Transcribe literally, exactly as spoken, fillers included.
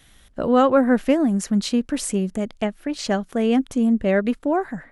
But what were her feelings when she perceived that every shelf lay empty and bare before her?